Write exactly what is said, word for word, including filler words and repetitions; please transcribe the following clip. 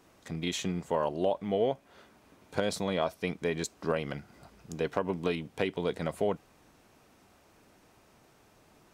condition for a lot more. Personally, I think they're just dreaming. They're probably people that can afford